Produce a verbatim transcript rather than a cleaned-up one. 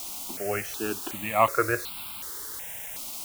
The boy said to the alchemist.